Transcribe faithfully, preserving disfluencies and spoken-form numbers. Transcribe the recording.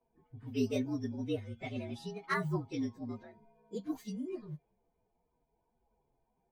Vous pouvez également demander à réparer la machine avant qu'elle ne tombe en panne. Et pour finir,